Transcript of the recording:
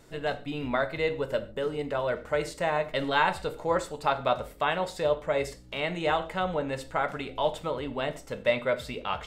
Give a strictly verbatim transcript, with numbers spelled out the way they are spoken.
ended up being marketed with a billion dollar price tag. And last, of course, we'll talk about the final sale price and the outcome when this property ultimately went to bankruptcy auction.